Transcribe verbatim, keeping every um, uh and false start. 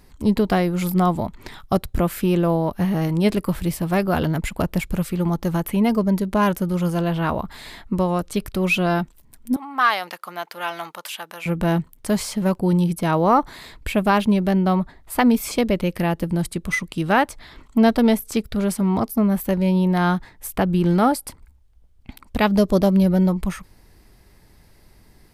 I tutaj już znowu od profilu nie tylko frisowego, ale na przykład też profilu motywacyjnego będzie bardzo dużo zależało, bo ci, którzy no, mają taką naturalną potrzebę, żeby coś się wokół nich działo, przeważnie będą sami z siebie tej kreatywności poszukiwać, natomiast ci, którzy są mocno nastawieni na stabilność, prawdopodobnie będą poszukiwać